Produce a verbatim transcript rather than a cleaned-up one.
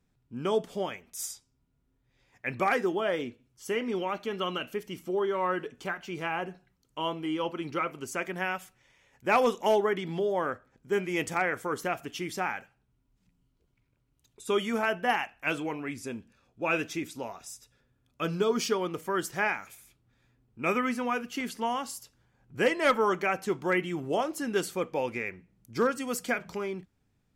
No points. And by the way, Sammy Watkins on that fifty-four-yard catch he had on the opening drive of the second half, that was already more than the entire first half the Chiefs had. So you had that as one reason why the Chiefs lost. A no-show in the first half. Another reason why the Chiefs lost, they never got to Brady once in this football game. Jersey was kept clean.